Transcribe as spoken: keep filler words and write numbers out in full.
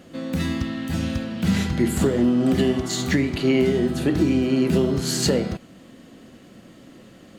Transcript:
Befriended street kids for evil's sake.